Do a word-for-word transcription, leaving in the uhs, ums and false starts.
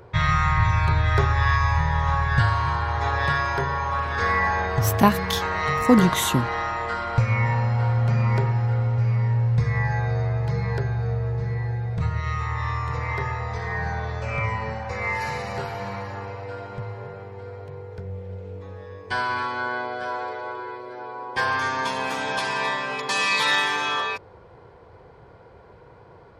Stark Productions.